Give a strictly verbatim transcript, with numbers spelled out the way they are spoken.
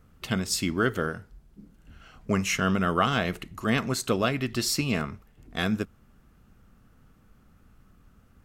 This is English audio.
Tennessee River. When Sherman arrived, Grant was delighted to see him, and the